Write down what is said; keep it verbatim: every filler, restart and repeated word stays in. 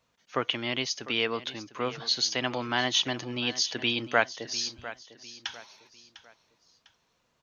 For communities to be able to improve, sustainable management needs to be in practice.